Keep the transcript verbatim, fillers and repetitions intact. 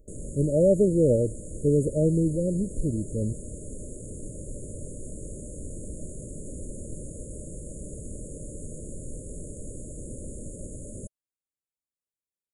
In all the world there was only one who pitied him.